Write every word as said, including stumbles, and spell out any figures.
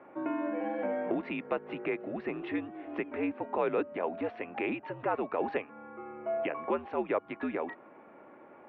好似不折嘅古城村，植被覆蓋率由一成幾增加到九成，人均收入亦都有。